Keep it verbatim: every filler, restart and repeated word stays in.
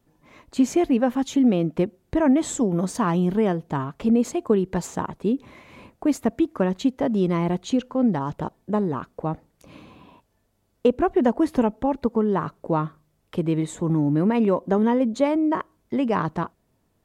Ci si arriva facilmente, però nessuno sa in realtà che nei secoli passati questa piccola cittadina era circondata dall'acqua. E proprio da questo rapporto con l'acqua che deve il suo nome, o meglio da una leggenda legata